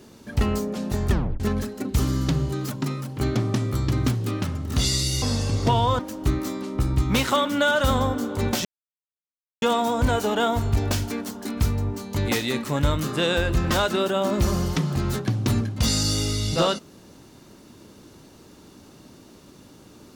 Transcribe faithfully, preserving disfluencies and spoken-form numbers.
میخوام نرم جا ندارم، گریه کنم دل ندارم. داد